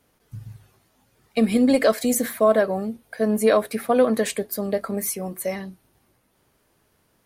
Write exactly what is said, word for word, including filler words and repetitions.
Im Hinblick auf diese Forderung können Sie auf die volle Unterstützung der Kommission zählen.